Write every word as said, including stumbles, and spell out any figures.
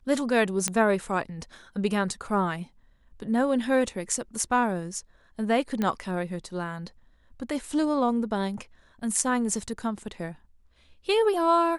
Little Gerda was very frightened and began to cry, but no one heard her except the sparrows, and they could not carry her to land, but they flew along the bank and sang as if to comfort her. "Here we are,